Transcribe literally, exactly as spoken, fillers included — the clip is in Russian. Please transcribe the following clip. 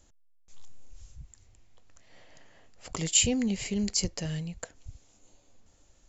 включи мне фильм титаник